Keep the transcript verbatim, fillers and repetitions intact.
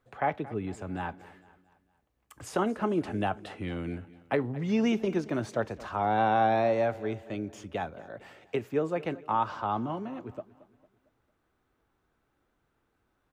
practical use on that. Sun coming to Neptune, I really think is going to start to tie everything together. It feels like an aha moment with the